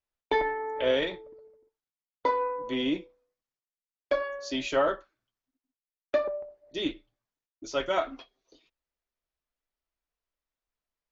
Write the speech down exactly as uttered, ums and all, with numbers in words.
A, B, C sharp, D. Just like that.